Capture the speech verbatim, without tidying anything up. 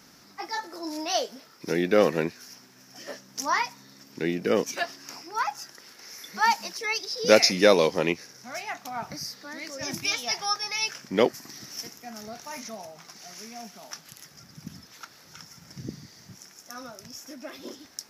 I got the golden egg. No, you don't, honey. What? No, you don't. What? But it's right here. That's yellow, honey. Hurry up, Carl. Is this the golden egg? Nope. It's going to look like gold. A real gold. I'm a Easter bunny.